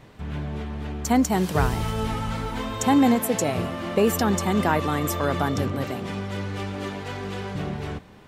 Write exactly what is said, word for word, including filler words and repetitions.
ten ten Thrive. ten minutes a day, based on ten guidelines for abundant living.